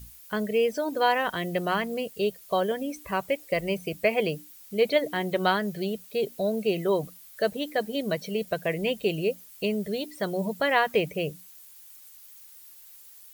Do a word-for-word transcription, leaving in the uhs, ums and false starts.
अंग्रेजों द्वारा अंडमान में एक कॉलोनी स्थापित करने से पहले लिटिल अंडमान द्वीप के ओंगे लोग कभी कभी मछली पकड़ने के लिए इन द्वीप समूह पर आते थे।